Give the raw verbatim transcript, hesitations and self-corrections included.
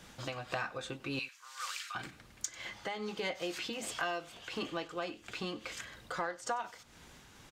something like that, which would be really fun. Then you get a piece of pink, like light pink cardstock.